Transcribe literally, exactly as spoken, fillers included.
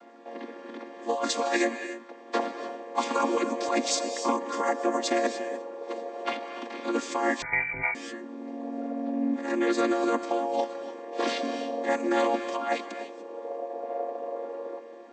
Volkswagen. I wouldn't like to see on crack over his head. And a fire. And there's another pole. And metal pipe.